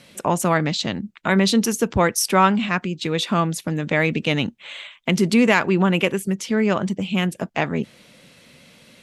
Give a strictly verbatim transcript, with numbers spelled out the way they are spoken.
It's also our mission, our mission to support strong, happy Jewish homes from the very beginning. And to do that, we want to get this material into the hands of every